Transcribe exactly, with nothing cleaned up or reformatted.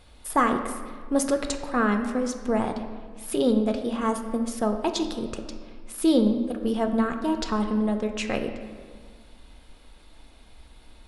Sikes must look to crime for his bread, seeing that he has been so educated, seeing that we have not yet taught him another trade.